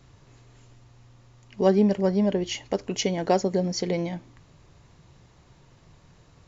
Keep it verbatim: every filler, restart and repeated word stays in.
владимир владимирович подключение газа для населения